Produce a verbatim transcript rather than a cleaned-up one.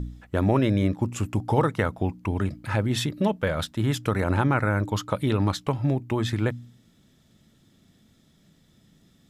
ja moni niin kutsuttu korkeakulttuuri hävisi nopeasti historian hämärään, koska ilmasto muuttui sille